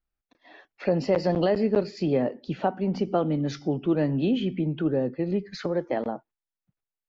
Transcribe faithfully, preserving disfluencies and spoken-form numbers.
Francesc Anglès i Garcia, qui fa principalment escultura en guix i pintura acrílica sobre tela.